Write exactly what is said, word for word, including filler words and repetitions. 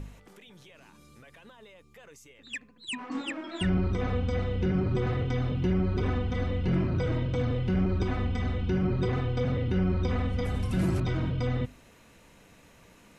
Премьера на канале Карусель.